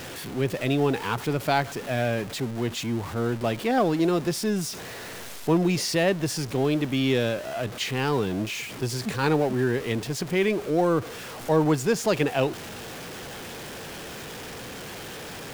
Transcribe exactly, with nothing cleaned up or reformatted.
with anyone after the fact uh, to which you heard like, yeah, well, you know, this is, when we said this is going to be a, a challenge, this is kind of what we were anticipating, or or was this like an out